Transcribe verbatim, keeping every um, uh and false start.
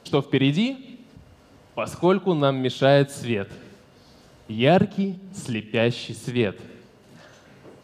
что впереди, поскольку нам мешает свет. Яркий, слепящий свет.